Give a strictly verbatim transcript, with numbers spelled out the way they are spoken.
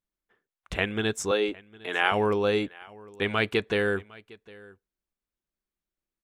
ten minutes late, an hour late. They might get there